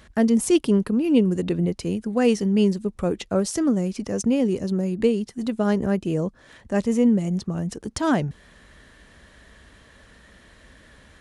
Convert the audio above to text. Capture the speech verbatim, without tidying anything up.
and in seeking communion with the divinity, the ways and means of approach are assimilated as nearly as may be to the divine ideal that is in men's minds at the time.